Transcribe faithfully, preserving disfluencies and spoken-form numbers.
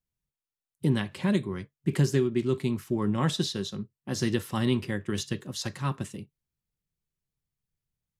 in that category because they would be looking for narcissism as a defining characteristic of psychopathy.